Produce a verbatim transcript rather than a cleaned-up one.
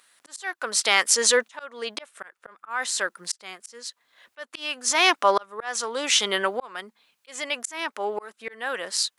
The circumstances are totally different from our circumstances, but the example of resolution in a woman is an example worth your notice.